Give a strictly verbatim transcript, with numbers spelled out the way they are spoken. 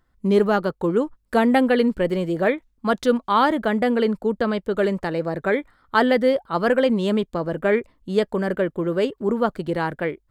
நிர்வாகக் குழு, கண்டங்களின் பிரதிநிதிகள் மற்றும் ஆறு கண்டங்களின் கூட்டமைப்புகளின் தலைவர்கள் அல்லது அவர்களை நியமிப்பவர்கள் இயக்குநர்கள் குழுவை உருவாக்குகிறார்கள்.